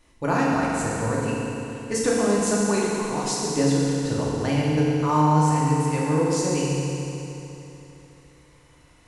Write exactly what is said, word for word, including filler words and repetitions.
"What I'd like," said Dorothy, "is to find some way to cross the desert to the land of Oz and its Emerald City."